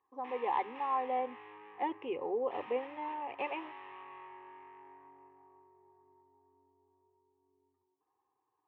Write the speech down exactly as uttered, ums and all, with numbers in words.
Xong bây giờ ảnh ngoi lên. Ê, kiểu ở bên uh, em em